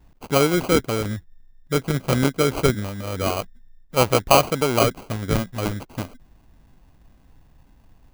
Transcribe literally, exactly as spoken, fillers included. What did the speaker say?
Global this is a nuclear signal, no doubt. There's a possible light from the